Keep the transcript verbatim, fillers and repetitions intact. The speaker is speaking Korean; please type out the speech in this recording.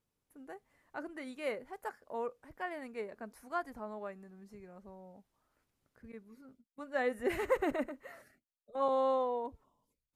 같은데? 아, 근데 이게 살짝 어, 헷갈리는 게 약간 두 가지 단어가 있는 음식이라서 그게 무슨, 뭔지 알지? 어,